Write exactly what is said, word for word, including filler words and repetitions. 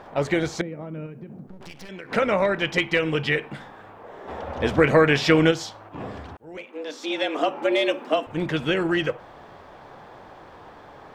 I was gonna say on uh, difficulty ten, they're kind of hard to take down legit, as Bret Hart has shown us. We're waiting to see them huffing and puffing because they're real.